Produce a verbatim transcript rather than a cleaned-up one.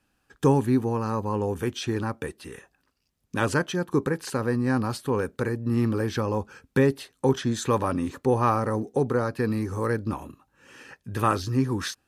To vyvolávalo väčšie napätie. Na začiatku predstavenia na stole pred ním ležalo päť očíslovaných pohárov obrátených hore dnom. Dva z nich už